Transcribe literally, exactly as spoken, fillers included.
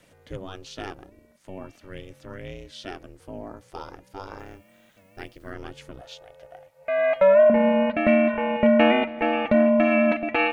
two one seven, four three three, seven four five five. Thank you very much for listening today.